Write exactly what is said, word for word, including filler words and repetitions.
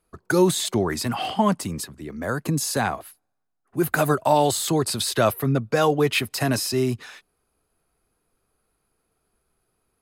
ghost stories and hauntings of the American South. We've covered all sorts of stuff from the Bell Witch of Tennessee